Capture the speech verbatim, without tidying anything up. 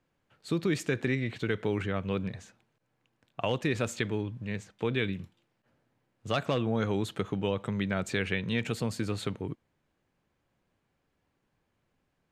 Sú tu isté triky, ktoré používam dodnes. A o tie sa s tebou dnes podelím. Základ môjho úspechu bola kombinácia, že niečo som si so sebou